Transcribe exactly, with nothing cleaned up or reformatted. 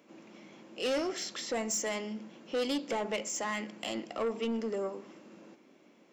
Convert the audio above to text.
Earl Swenson, Harley Davidson and Irvin Lowe.